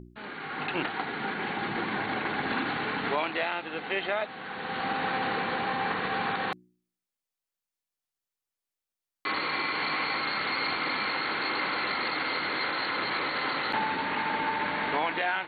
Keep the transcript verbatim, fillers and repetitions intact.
Going down to the fish hut. Going down.